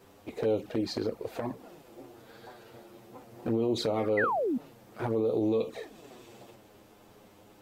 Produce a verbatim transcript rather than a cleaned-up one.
your curved pieces up the front. And we'll also have a have a little look